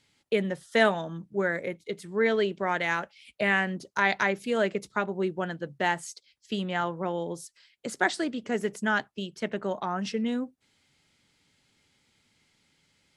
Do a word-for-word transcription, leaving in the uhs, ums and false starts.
in the film where it, it's really brought out. And I, I feel like it's probably one of the best female roles, especially because it's not the typical ingenue.